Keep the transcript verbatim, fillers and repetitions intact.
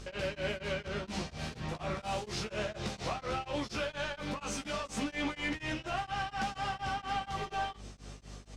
Пора уже, пора уже по звездным именам.